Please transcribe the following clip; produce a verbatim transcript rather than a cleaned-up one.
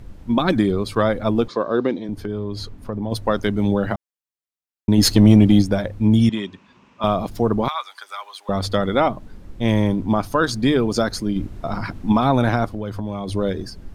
my deals, right? I look for urban infills. For the most part, they've been warehouse in these communities that needed uh, affordable housing because that was where I started out. And my first deal was actually a mile and a half away from where I was raised.